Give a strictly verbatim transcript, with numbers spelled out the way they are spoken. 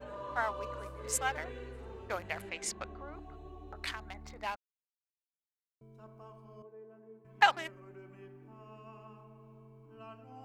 for our weekly newsletter, joined our Facebook group, or commented on Helen.